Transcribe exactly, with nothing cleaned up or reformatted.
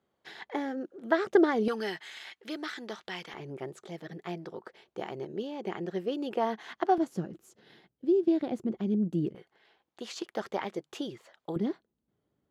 Ähm, warte mal, Junge. Wir machen doch beide einen ganz cleveren Eindruck. Der eine mehr, der andere weniger. Aber was soll's? Wie wäre es mit einem Deal? Dich schickt doch der alte Teeth, oder?